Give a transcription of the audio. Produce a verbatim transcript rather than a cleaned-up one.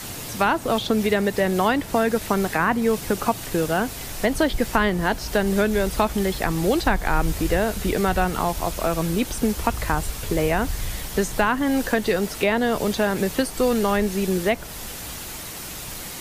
Das war's auch schon wieder mit der neuen Folge von Radio für Kopfhörer. Wenn es euch gefallen hat, dann hören wir uns hoffentlich am Montagabend wieder, wie immer dann auch auf eurem liebsten Podcast-Player. Bis dahin könnt ihr uns gerne unter Mephisto neun sieben sechs